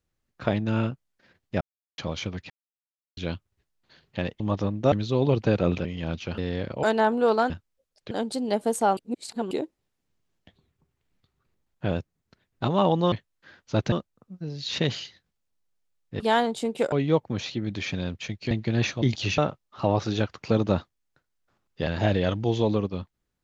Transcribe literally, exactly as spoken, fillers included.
kaynağı yapmaya çalışıyorduk önce. Yani olmadığında temiz olurdu herhalde dünyaca. Ee, o Önemli olan önce nefes almış çünkü. evet. Ama onu zaten şey Yani çünkü o yokmuş gibi düşünelim. Çünkü güneş ilk işe hava sıcaklıkları da yani her yer buz olurdu.